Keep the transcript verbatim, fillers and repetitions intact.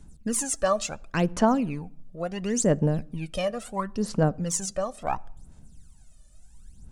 Missus Belthrop, I tell you what it is, Edna. You can't afford to snub Missus Belthrop.